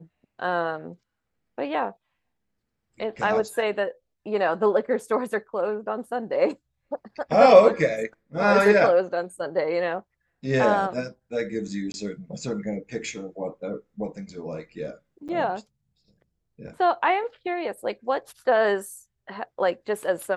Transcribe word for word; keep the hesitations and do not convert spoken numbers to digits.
Um, but yeah, it, I would Gotcha. say that, you know, the liquor stores are closed on Sunday. The Oh, liquor okay. Oh, stores are yeah. closed on Sunday, you know. Yeah, Um, that that gives you a certain a certain kind of picture of what that what things are like. Yeah, I yeah. understand. Yeah. So I am curious, like, what does, ha- like, just as